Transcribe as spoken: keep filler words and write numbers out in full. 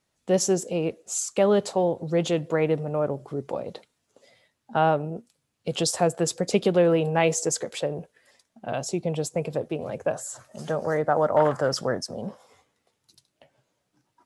This is a skeletal rigid braided monoidal groupoid. Um, it just has this particularly nice description. Uh, so you can just think of it being like this, and don't worry about what all of those words mean.